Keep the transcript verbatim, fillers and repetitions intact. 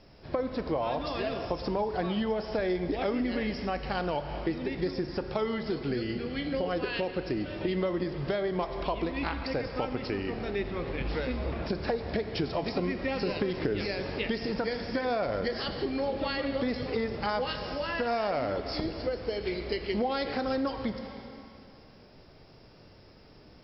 Photographs I know, I know. of some old, and you are saying the what only reason I cannot is that this is supposedly do, do private why? property, even though it is very much public access property. To take pictures of some, some speakers. Yes, yes. This is absurd. You have to know why. This is absurd. Why, why, why can I not be